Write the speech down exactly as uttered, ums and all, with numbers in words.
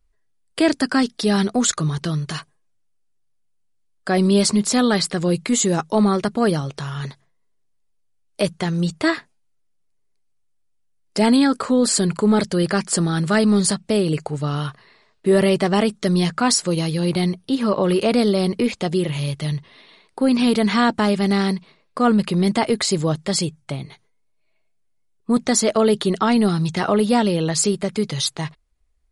Kerta kaikkiaan uskomatonta. Kai mies nyt sellaista voi kysyä omalta pojaltaan. Että mitä? Daniel Coulson kumartui katsomaan vaimonsa peilikuvaa, pyöreitä värittömiä kasvoja, joiden iho oli edelleen yhtä virheetön kuin heidän hääpäivänään kolmekymmentäyksi vuotta sitten. Mutta se olikin ainoa, mitä oli jäljellä siitä tytöstä,